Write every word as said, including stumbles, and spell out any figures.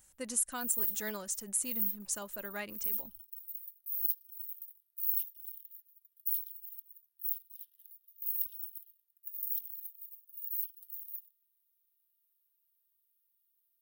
The disconsolate journalist had seated himself at a writing table.